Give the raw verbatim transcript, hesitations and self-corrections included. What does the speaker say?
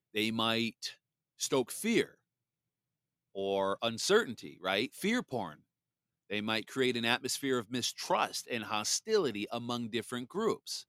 They might stoke fear or uncertainty, right? Fear porn. They might create an atmosphere of mistrust and hostility among different groups.